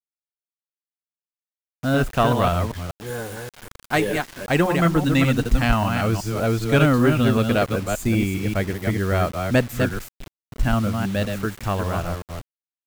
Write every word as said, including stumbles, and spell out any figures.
Uh, that's Colorado. Yeah. I yeah, I don't remember the name of the town. I was I was gonna originally look it up and see if I could figure out Medford, town of Medford, Colorado.